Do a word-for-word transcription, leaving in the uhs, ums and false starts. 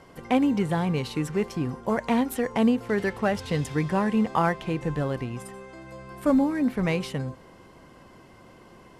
any design issues with you or answer any further questions regarding our capabilities. For more information,